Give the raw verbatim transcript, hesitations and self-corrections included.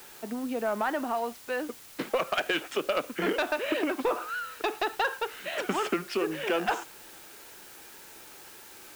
Wenn du hier der Mann im Haus bist. Alter. Das stimmt schon ganz...